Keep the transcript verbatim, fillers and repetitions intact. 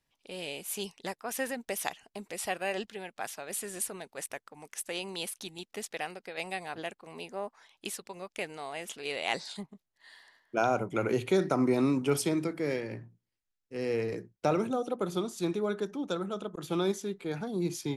Eh, sí, la cosa es empezar, empezar a dar el primer paso. A veces eso me cuesta, como que estoy en mi esquinita esperando que vengan a hablar conmigo y supongo que no es lo ideal. Claro, claro. Y es que también yo siento que eh, tal vez la otra persona se siente igual que tú, tal vez la otra persona dice que, ay, sí.